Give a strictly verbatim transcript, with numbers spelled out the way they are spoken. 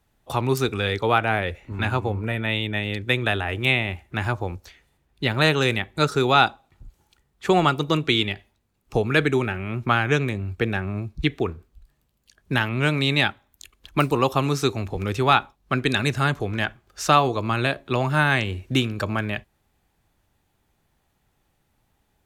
ความรู้สึกเลยก็ว่าได้นะครับผมในในในเร่งหลายๆแง่นะครับผมอย่างแรกเลยเนี่ยก็คือว่าช่วงประมาณต้นๆปีเนี่ยผมได้ไปดูหนังมาเรื่องนึงเป็นหนังญี่ปุ่นหนังเรื่องนี้เนี่ยมันปลดล็อกความรู้สึกของผมโดยที่ว่ามันเป็นหนังที่ทำให้ผมเนี่ยเศร้ากับมันและร้องไห้ดิ่งกับมันเนี่ย